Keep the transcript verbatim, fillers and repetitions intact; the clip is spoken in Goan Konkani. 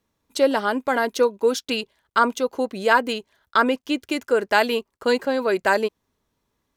चे ल्हानपणाच्यो गोश्टी आमच्यो खूब यादी आमी कित कित करतालीं खंय खंय वयतालीं